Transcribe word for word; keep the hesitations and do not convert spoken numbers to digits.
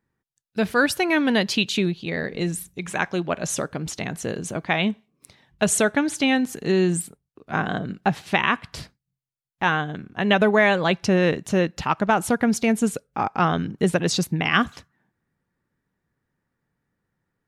The first thing I'm going to teach you here is exactly what a circumstance is, okay? A circumstance is um, a fact. Um, another way I like to to talk about circumstances uh, um, is that it's just math.